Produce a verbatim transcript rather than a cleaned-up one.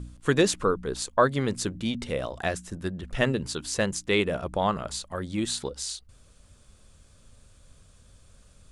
For this purpose, arguments of detail as to the dependence of sense data upon us are useless.